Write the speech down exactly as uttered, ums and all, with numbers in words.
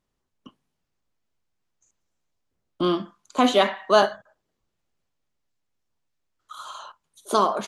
嗯，开始问。早